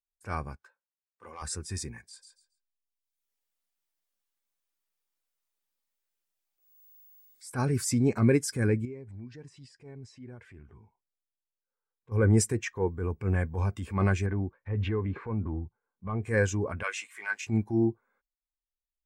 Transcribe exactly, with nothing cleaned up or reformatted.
Stávat, prohlásil cizinec. Stáli v síni americké legie v newjerseyském Cedar Fieldu. Tohle městečko bylo plné bohatých manažerů hedžových fondů, bankéřů a dalších finančníků,